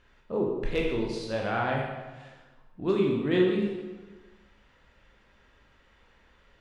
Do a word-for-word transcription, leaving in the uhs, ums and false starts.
"Oh, pickles," said I, "will you really?"